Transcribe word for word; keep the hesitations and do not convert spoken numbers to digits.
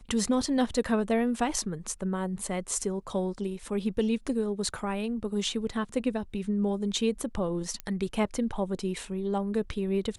It was not enough to cover their investment, the man said still coldly, for he believed the girl was crying because she would have to give up even more than she had supposed and be kept in poverty for a longer period of